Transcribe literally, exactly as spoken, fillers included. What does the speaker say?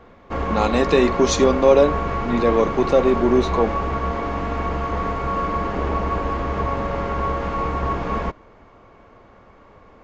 Nanette ikusi ondoren, nire gorputzari buruzko